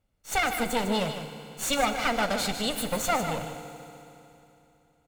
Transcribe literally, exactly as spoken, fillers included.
下次见面，希望看到的是彼此的笑脸。